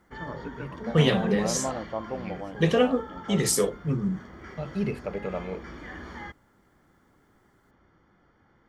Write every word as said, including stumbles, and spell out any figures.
今夜もです。ベトナムいいですよ。うん。あ、いいですか、ベトナム。